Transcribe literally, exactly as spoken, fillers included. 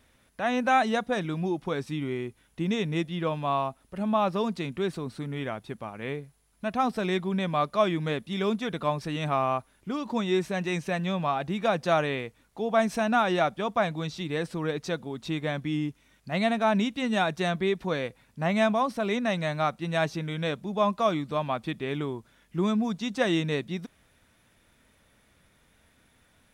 တိုင်းရင်းသားအရပ်ဖက်လူမှုအဖွဲ့အစည်းတွေဒီနေ့နေပြည်တော်မှာပထမဆုံးအကြိမ်တွေ့ဆုံဆွေးနွေးတာဖြစ်ပါတယ်။၂၀၁၄ခုနှစ်မှာကောက်ယူမဲ့ပြည်လုံးကျွတ်တကောင်စရင်ဟာလူအခွင့်အရေးစံချိန်စံညွှန်းမှာအဓိကကျတဲ့ကိုယ်ပိုင်ဆန္ဒအရပြောပိုင်ခွင့်ရှိတယ်ဆိုတဲ့အချက်ကိုအခြေခံပြီးနိုင်ငံတကာနည်းပညာအကြံပေးအဖွဲ့နိုင်ငံပေါင်း၁၄နိုင်ငံကပညာရှင်တွေနဲ့ပူးပေါင်းကောက်ယူသွားမှာဖြစ်တယ်လို့လူဝင်မှုကြီးကြပ်ရေးနဲ့ပြည်